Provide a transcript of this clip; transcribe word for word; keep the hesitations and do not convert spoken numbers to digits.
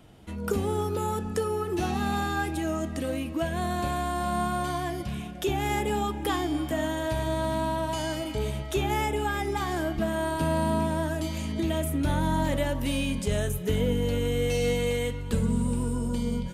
Como tú no hay otro igual, quiero cantar, quiero alabar las maravillas de